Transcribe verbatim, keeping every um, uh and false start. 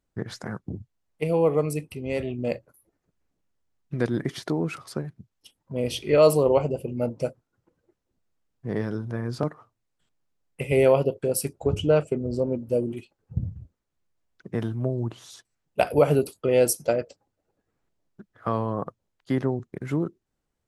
قشطة يا عم. ايه هو الرمز الكيميائي للماء؟ ده ال إتش تو أو شخصيا. ماشي. ايه اصغر وحدة في المادة؟ هي الذرة. ايه هي وحدة قياس الكتلة في النظام الدولي؟ المول. لا، وحدة القياس بتاعتها. اه. كيلو جول.